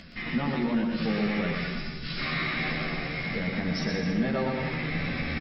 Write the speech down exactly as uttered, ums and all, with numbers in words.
Normally you want it full, but yeah, kind of set it in the middle.